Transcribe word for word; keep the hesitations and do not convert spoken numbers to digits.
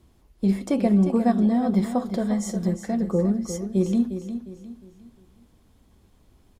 Il fut également gouverneur des forteresses de Khalgos et Ly.